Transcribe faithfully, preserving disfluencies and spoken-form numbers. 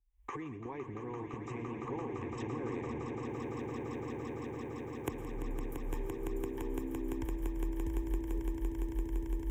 Creamy white mineral containing gold and tellurium.